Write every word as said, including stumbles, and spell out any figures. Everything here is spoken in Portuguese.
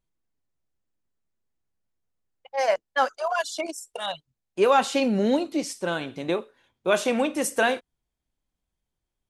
É, não, eu achei estranho. Eu achei muito estranho, entendeu? Eu achei muito estranho.